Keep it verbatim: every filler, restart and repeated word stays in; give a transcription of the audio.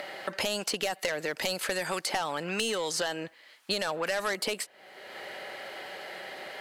paying to get there. They're paying for their hotel and meals and, you know, whatever it takes